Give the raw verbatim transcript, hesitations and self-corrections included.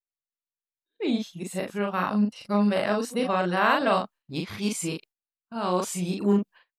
Oui, disse Flora, und ich komme aus der Valhalla. Ich risse. Oh, sie und